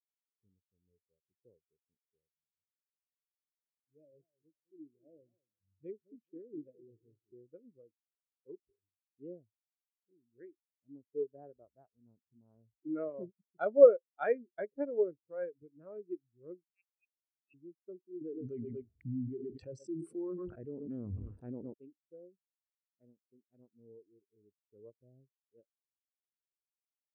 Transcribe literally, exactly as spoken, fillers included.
chemical makeup. It's all different shit. Yeah, it's, it's pretty wild. Thanks for sharing that with us, dude. That was like open. Yeah, that was great. I'm gonna feel bad about that one out tomorrow. No, I want. I I kind of want to try it, but now I get drunk. Is this something that is like, like you get tested for? I don't know. I don't think so. I don't think. I don't know what it would show up as. Yeah.